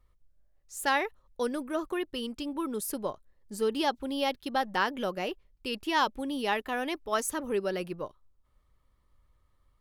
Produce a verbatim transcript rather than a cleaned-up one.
Sir, অনুগ্ৰহ কৰি পেইণ্টিংবোৰ নুচুব! যদি আপুনি ইয়াত কিবা দাগ লগায় তেতিয়া আপুনি ইয়াৰ কাৰণে পইচা ভৰিব লাগিব।